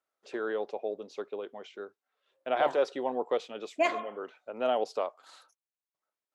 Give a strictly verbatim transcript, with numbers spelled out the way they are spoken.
material to hold and circulate moisture. And I have yeah. to ask you one more question. I just yeah. remembered, and then I will stop.